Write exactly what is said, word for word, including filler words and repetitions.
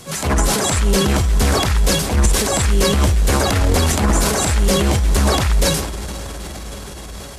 ecstasy, ecstasy, ecstasy.